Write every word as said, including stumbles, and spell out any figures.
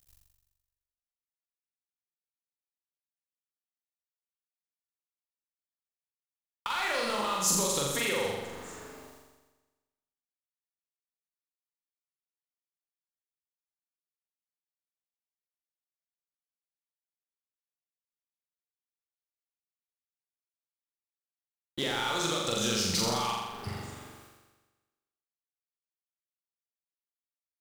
I don't know how I'm supposed to feel. Yeah, I was about to just drop.